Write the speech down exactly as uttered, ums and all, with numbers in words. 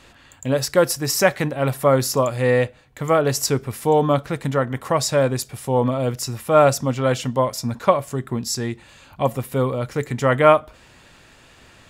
And let's go to this second L F O slot here, convert this to a performer, click and drag the crosshair of this performer over to the first modulation box and the cutoff frequency of the filter, click and drag up.